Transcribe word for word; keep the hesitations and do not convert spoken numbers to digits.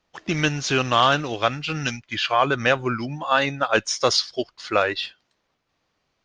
Im hochdimensionalen Orangen nimmt die Schale mehr Volumen ein als das Fruchtfleisch.